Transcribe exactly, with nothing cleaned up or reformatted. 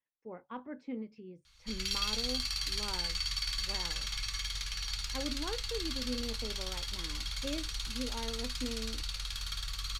for opportunities to model love well. I would love for you to do me a favor right now. If you are listening